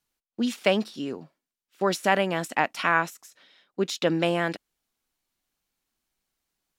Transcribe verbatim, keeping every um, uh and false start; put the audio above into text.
We thank you for setting us at tasks which demand